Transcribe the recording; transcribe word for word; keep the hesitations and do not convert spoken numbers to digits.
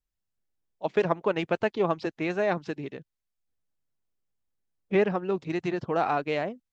और फिर हमको नहीं पता कि वो हमसे तेज है या हमसे धीरे। फिर हम लोग धीरे धीरे थोड़ा आगे आए,